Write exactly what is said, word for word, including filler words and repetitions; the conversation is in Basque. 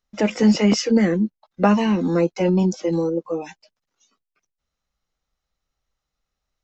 etortzen zaizunean, bada maitemintze moduko bat.